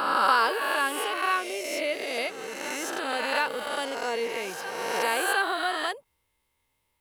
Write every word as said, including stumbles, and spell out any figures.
उत्पन्न करैत अछि जाहिसँ हमर मन